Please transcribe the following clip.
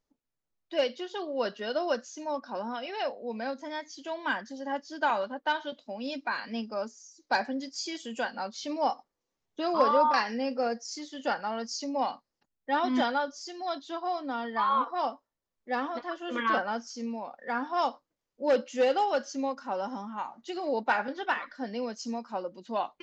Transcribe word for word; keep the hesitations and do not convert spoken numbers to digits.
对，就是我觉得我期末考得很好，因为我没有参加期中嘛，这是他知道的，他当时同意把那个百分之七十转到期末，所以我就把那个七十转到了期末，然后转到期末之后呢，嗯、然后然后他说是转到期末，然后我觉得我期末考得很好，这个我百分之百肯定我期末考得不错，